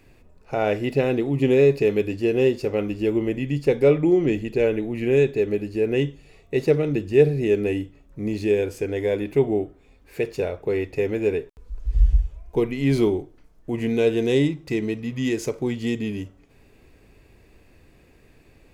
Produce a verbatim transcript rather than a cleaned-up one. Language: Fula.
ha hitande ujune temedde jeenayyi capanɗe jeegom e ɗiɗi caggal ɗum e hitande ujune temedde jeenayyi e capanɗe jeetati e nayyi Niger Sénégal e Togo fecca koye temedere. Code I S O ujunnaje nayyi temedde ɗiɗi e sappo e jeeɗiɗi